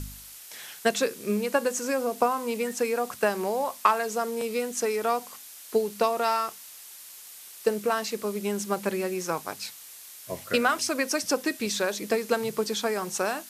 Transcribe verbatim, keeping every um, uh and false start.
Znaczy, mnie ta decyzja złapała mniej więcej rok temu, ale za mniej więcej rok, półtora ten plan się powinien zmaterializować. Okay. I mam w sobie coś, co ty piszesz i to jest dla mnie pocieszające,